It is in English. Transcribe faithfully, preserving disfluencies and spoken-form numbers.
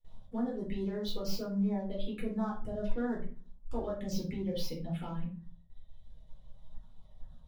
One of the beaters was so near that he could not but have heard, but what does a beater signify?